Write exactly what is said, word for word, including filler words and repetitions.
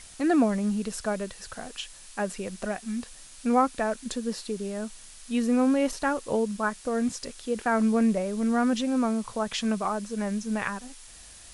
In the morning he discarded his crutch, as he had threatened, and walked out to the studio, using only a stout old blackthorn stick he had found one day when rummaging among a collection of odds and ends in the attic.